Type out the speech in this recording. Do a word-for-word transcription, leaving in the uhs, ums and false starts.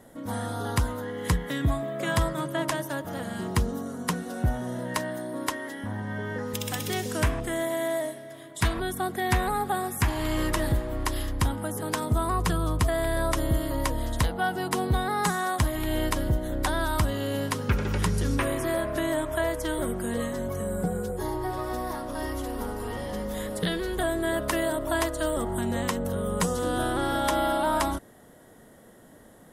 Et mon cœur n'en fait qu'à sa tête. À tes côtés, je me sentais invincible, l'impression d'avoir tout perdu. J'ai pas vu comment arrive, arrive. Tu me brisais puis après tu recollais tout. Tu me donnais puis après tu reprenais tout.